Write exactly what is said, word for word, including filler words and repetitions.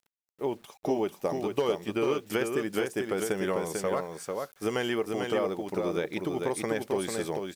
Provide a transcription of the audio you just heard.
от куловете там, да дойдат и да дадат двеста или двеста и петдесет милиона за Салах. За мен Ливърпул трябва да го продаде. И тук въпросът не е в този сезон.